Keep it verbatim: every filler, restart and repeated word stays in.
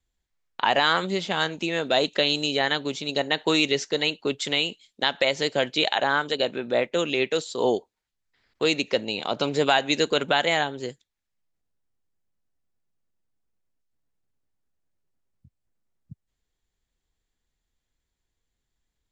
आराम से शांति में भाई, कहीं नहीं जाना, कुछ नहीं करना, कोई रिस्क नहीं, कुछ नहीं, ना पैसे खर्ची, आराम से घर पे बैठो, लेटो, सो, कोई दिक्कत नहीं है, और तुमसे बात भी तो कर पा रहे हैं आराम से।